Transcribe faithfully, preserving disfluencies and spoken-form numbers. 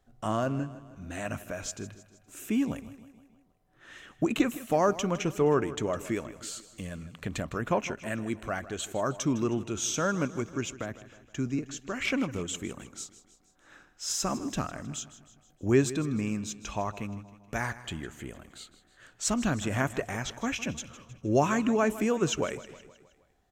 unmanifested feeling. We give far too much authority to our feelings in contemporary culture, and we practice far too little discernment with respect to the expression of those feelings. Sometimes wisdom means talking back to your feelings. Sometimes you have to ask questions. Why do I feel this way?